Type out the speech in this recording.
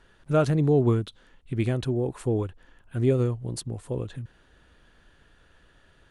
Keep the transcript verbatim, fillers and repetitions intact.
Without any more words, he began to walk forward, and the other once more followed him.